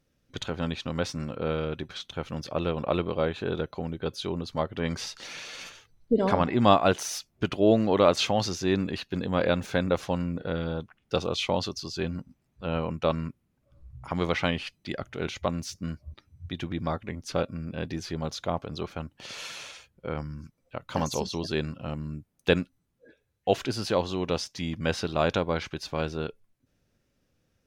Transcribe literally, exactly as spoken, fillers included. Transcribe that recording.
betreffen ja nicht nur Messen, äh, die betreffen uns alle und alle Bereiche der Kommunikation, des Marketings. Genau. Kann man immer als Bedrohung oder als Chance sehen. Ich bin immer eher ein Fan davon, äh, das als Chance zu sehen. Äh, und dann haben wir wahrscheinlich die aktuell spannendsten B zwei B-Marketing-Zeiten, äh, die es jemals gab. Insofern ähm, ja, kann man es auch so sehen. Ähm, denn oft ist es ja auch so, dass die Messeleiter beispielsweise